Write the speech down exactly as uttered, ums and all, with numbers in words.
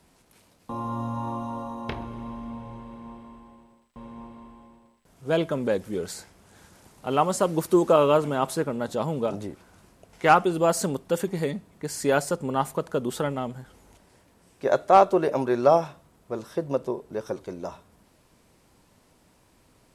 Welcome back viewers. अल्लामा साहब, गुफ्तगू का आगाज़ मैं आपसे करना चाहूँगा जी। क्या आप इस बात से मुत्तफ़िक हैं कि सियासत मुनाफ़क़त का दूसरा नाम है? कि अताअतु लिअम्रिल्लाह वल खिदमतु लिखल्क़िल्लाह।